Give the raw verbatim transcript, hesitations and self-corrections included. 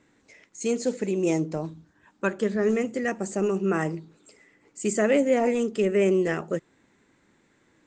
sin sufrimiento, porque realmente la pasamos mal. Si sabes de alguien que venda o